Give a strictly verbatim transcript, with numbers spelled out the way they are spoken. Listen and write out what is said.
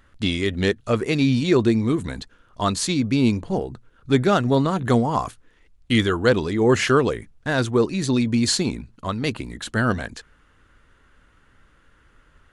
D. Admit of any yielding movement. On C being pulled, the gun will not go off, either readily or surely, as will easily be seen on making experiment.